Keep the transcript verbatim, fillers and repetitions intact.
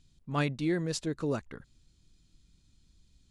My dear Mister Collector,